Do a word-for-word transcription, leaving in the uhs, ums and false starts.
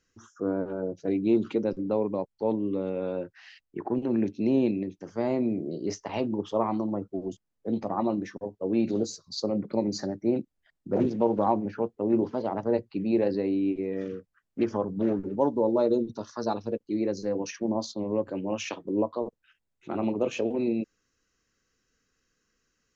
في فريقين كده دوري الابطال، آه، يكونوا الاثنين انت فاهم يستحقوا بصراحه ان هم يفوزوا. انتر عمل مشوار طويل ولسه خسران البطوله من سنتين. باريس برضه عمل مشوار طويل وفاز على فرق كبيره زي آه، ليفربول. وبرضه والله الانتر فاز على فرق كبيره زي برشلونه اصلا اللي هو كان مرشح باللقب. فانا ما اقدرش اقول